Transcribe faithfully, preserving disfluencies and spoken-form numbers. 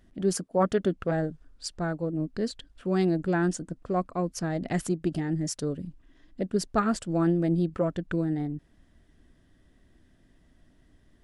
It was a quarter to twelve, Spargo noticed, throwing a glance at the clock outside as he began his story. It was past one when he brought it to an end.